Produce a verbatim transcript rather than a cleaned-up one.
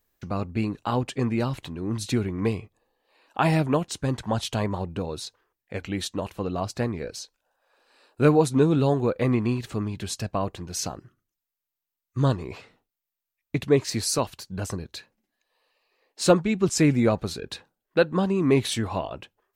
about being out in the afternoons during May. I have not spent much time outdoors, at least not for the last ten years. There was no longer any need for me to step out in the sun. Money. It makes you soft, doesn't it? Some people say the opposite, that money makes you hard,